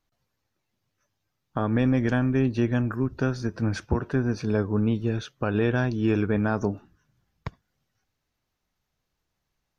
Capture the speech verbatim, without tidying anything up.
A Mene Grande llegan rutas de transporte desde Lagunillas, Palera y El Venado.